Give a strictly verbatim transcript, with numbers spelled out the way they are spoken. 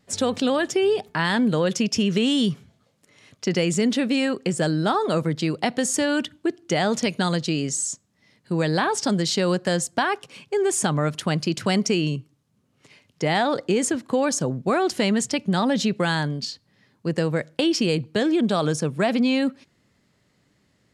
Let's talk loyalty and Loyalty T V. Today's interview is a long overdue episode with Dell Technologies, who were last on the show with us back in the summer of twenty twenty. Dell is, of course, a world-famous technology brand with over eighty-eight billion dollars of revenue